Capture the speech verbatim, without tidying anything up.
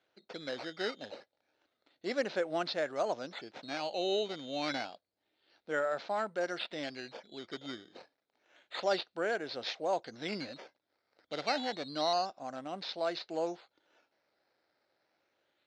to measure greatness. Even if it once had relevance, it's now old and worn out. There are far better standards we could use. Sliced bread is a swell convenience, but if I had to gnaw on an unsliced loaf,